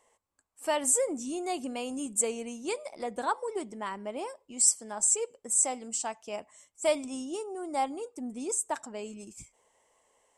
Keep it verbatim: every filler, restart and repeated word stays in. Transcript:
Ferzen-d yinagmayen izzayriyen ladɣa Mulud Mɛemmri, Yusef Nasib d Salim Cakir, talliyin n unnerni n tmedyezt taqbaylit.